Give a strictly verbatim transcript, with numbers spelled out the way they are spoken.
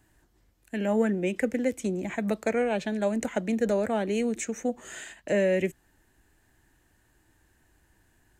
اللي هو الميك اب اللاتيني. احب اكرر عشان لو انتوا حابين تدوروا عليه وتشوفوا آه